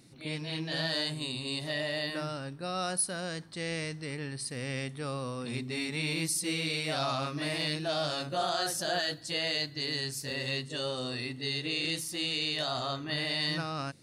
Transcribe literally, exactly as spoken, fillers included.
मुमकिन नहीं है। लगा सच्चे दिल से जो इदरीसिया में, लगा सच्चे दिल से जो इदरीसिया में।